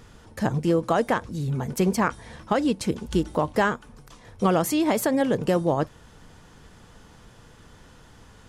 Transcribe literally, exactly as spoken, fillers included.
強調改革移民政策可以團結國家。俄羅斯喺新一輪嘅和